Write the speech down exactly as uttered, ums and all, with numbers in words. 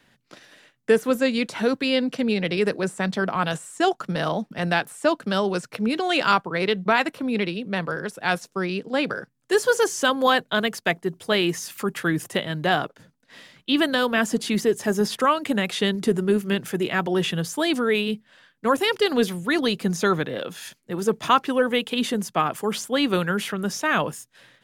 This was a utopian community that was centered on a silk mill, and that silk mill was communally operated by the community members as free labor. This was a somewhat unexpected place for truth to end up. Even though Massachusetts has a strong connection to the movement for the abolition of slavery, Northampton was really conservative. It was a popular vacation spot for slave owners from the South.